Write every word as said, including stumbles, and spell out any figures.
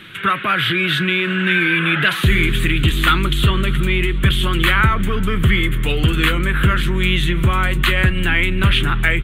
Про пожизненный недосып. Среди самых сонных в мире персон я был бы вип. В полудреме хожу и зеваю денно и ночно, эй.